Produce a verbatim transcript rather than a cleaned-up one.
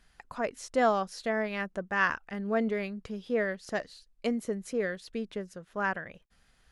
quite still, staring at the bat, and wondering to hear such insincere speeches of flattery.